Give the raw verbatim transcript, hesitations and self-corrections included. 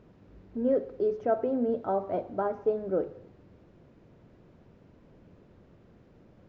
Newt is dropping me off at Bassein Road